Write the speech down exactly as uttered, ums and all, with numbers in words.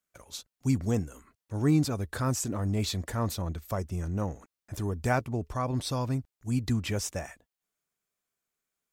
battles, we win them. Marines are the constant our nation counts on to fight the unknown. And through adaptable problem solving, we do just that.